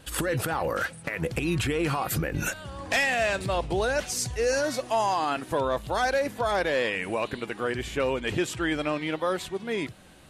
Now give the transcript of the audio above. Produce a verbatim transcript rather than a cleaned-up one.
Fred Faour and A J Hoffman. And the Blitz is on for a Friday Friday. Welcome to the greatest show in the history of the known universe with me,